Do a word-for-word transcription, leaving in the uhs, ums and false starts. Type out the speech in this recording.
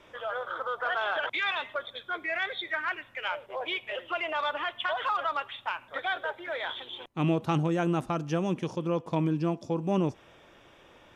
بیارن تاجیکستان بیارنش اینجا حلش کنن. یک سال نود و هشت چند تا آدم کشتن. دیگر دفیو یا. اما تنها یک نفر جوان که خود را کامل جان قربانوف